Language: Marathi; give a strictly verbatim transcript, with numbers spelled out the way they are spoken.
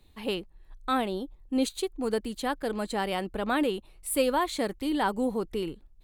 आहे आणि निश्चित मुदतीच्या कर्मचाऱ्यांप्रमाणे सेवा शर्ती लागू होतील.